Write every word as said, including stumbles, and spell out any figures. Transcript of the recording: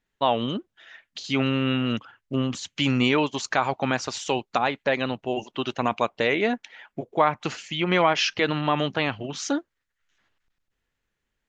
um, que um, uns pneus dos carros começam a soltar e pega no povo, tudo tá na plateia. O quarto filme eu acho que é numa montanha russa.